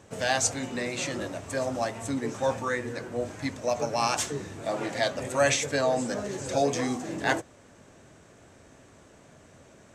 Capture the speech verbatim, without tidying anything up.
Fast Food Nation and a film like Food Incorporated that woke people up a lot. Uh, we've had the Fresh film that told you after